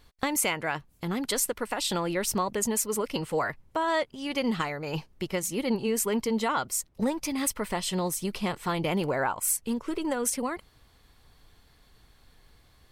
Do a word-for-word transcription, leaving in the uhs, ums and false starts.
I'm Sandra, and I'm just the professional your small business was looking for. But you didn't hire me because you didn't use LinkedIn Jobs. LinkedIn has professionals you can't find anywhere else, including those who aren't